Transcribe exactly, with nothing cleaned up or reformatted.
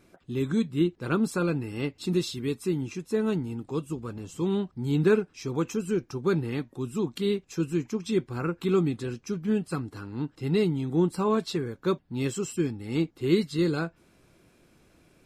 Legu di Dharamsala ne Chinda Shibe Tse Nishu Tsenga Nin Godzukba ne Sung Nindar Shoba Chuzu Chukba ne Gozu Ki Chuzu Chukji Par Kilometer Chubdun Tsamtang Tene Ningun Tsawa Chewe Kap Nyesu Suyo ne Teje la